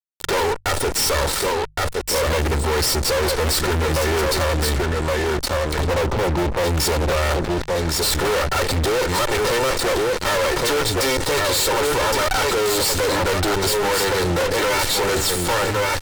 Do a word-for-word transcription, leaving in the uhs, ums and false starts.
Go F itself, go F itself. That negative voice that's always been screaming in my ear, telling me, screaming in my ear, telling me when I pull blue things and uh, blue things, screw it, I can do it. Let me clean up for it. Alright, George D, thank you so much for all my echoes that you've been doing this morning and the interaction is fun.